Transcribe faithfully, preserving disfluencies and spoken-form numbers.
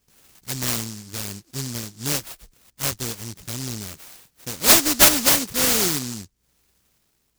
and knowing them in the midst of their uncomeliness. For everybody's unclean.